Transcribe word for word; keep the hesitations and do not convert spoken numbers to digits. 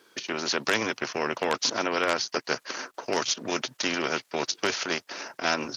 issues, as I said, bringing it before the courts, and I would ask that the courts would deal with it both swiftly and